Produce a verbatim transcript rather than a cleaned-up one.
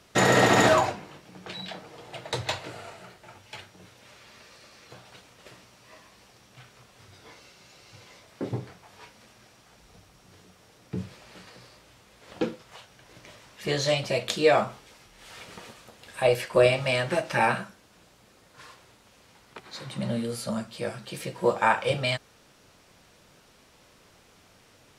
Viu, gente? Aqui, ó. Aí ficou a emenda, tá? Deixa eu diminuir o zoom aqui, ó. Aqui ficou a emenda.